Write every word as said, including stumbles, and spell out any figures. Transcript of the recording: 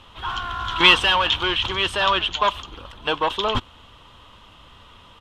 Give me a sandwich, Boosh. Give me a sandwich. Buff no buffalo.